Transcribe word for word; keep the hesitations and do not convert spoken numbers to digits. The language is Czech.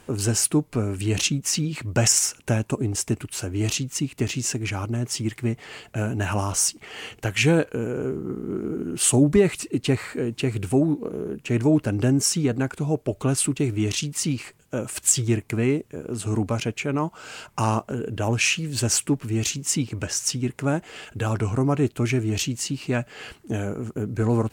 vzestup věřících bez této instituce, věřících, kteří se k žádné církvi nehlásí. Takže souběh těch, těch, dvou, těch dvou tendencí, jednak toho poklesu těch věřících v církvi, zhruba řečeno, a další vzestup věřících bez církve dal dohromady to, že věřících je, bylo